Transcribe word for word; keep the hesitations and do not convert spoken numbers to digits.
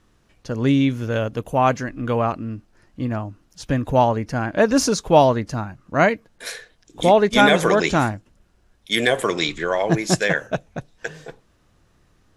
to leave the, the quadrant and go out and, you know, spend quality time. This is quality time, right? Quality you, you time is work leave. time. You never leave. You're always there.